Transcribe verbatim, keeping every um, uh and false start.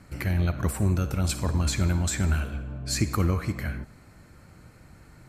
en la profunda transformación emocional, psicológica